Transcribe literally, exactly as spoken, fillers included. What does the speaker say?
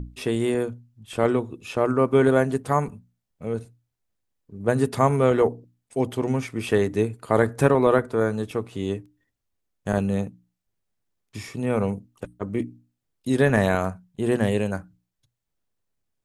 Şeyi Sherlock Sherlock böyle bence tam, evet, bence tam böyle oturmuş bir şeydi. Karakter olarak da bence çok iyi. Yani düşünüyorum. Ya bir Irene ya. Irene Irene.